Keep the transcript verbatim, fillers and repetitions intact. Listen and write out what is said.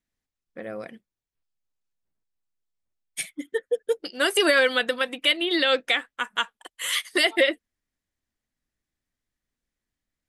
Pero bueno. No, si voy a ver matemática ni loca.